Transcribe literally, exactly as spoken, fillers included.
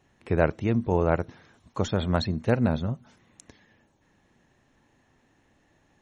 que dar tiempo o dar cosas más internas, ¿no?